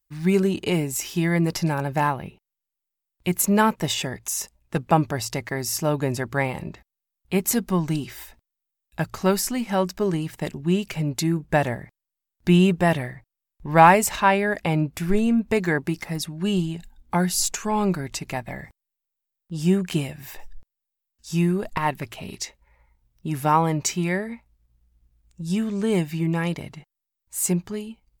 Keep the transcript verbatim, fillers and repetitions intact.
really is here in the Tanana Valley. It's not the shirts, the bumper stickers, slogans, or brand. It's a belief, a closely held belief that we can do better, be better, rise higher, and dream bigger because we are stronger together. You give. You advocate. You volunteer. You live united, simply